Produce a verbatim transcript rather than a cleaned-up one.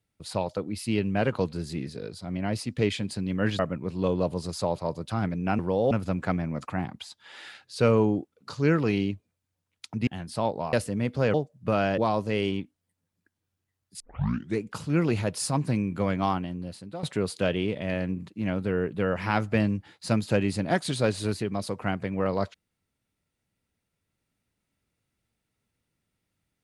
of salt that we see in medical diseases. I mean, I see patients in the emergency department with low levels of salt all the time, and none of them come in with cramps. So clearly, and salt loss, yes, they may play a role, but while they they clearly had something going on in this industrial study, and you know, there there have been some studies in exercise-associated muscle cramping where electric